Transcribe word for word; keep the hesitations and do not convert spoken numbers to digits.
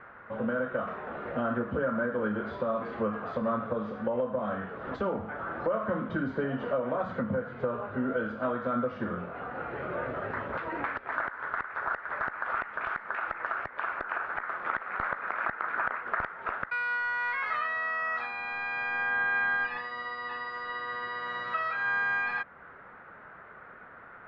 North America, and he'll play a medley that starts with Samantha's Lullaby. So, welcome to the stage our last competitor, who is Alexander Sheeran.